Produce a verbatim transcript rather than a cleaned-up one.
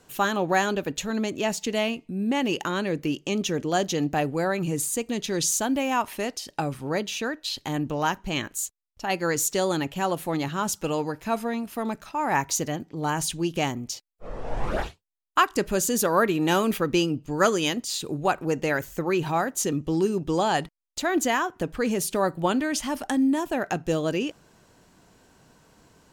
Final round of a tournament yesterday, many honored the injured legend by wearing his signature Sunday outfit of red shirt and black pants. Tiger is still in a California hospital recovering from a car accident last weekend. Octopuses are already known for being brilliant, what with their three hearts and blue blood. Turns out the prehistoric wonders have another ability.